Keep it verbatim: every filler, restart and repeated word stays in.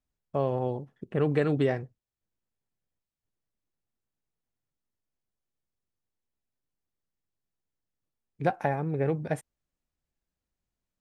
اه اه في جنوب جنوب يعني. لا يا عم، جنوب اسيا.